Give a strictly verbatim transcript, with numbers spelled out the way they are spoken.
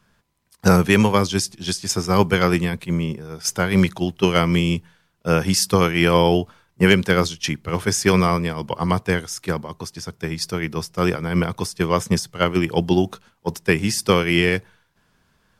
Viem o vás, že, že ste sa zaoberali nejakými starými kultúrami, históriou. Neviem teraz, či profesionálne, alebo amatérsky, alebo ako ste sa k tej histórii dostali a najmä ako ste vlastne spravili oblúk od tej histórie